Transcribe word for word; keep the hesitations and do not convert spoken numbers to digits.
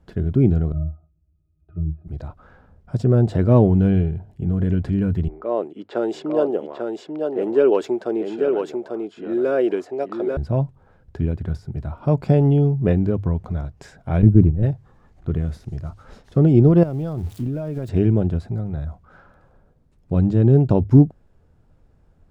트랙에도 이 노래가 들어있습니다. 하지만 제가 오늘 이 노래를 들려드린 건 이천십 년 영화 이천십 년 덴젤 워싱턴이 덴젤 워싱턴이 일라이를 생각하면서 들려드렸습니다. How can you mend a broken heart? 알 그린의 노래였습니다. 저는 이 노래하면 일라이가 제일 먼저 생각나요. 원제는 더 북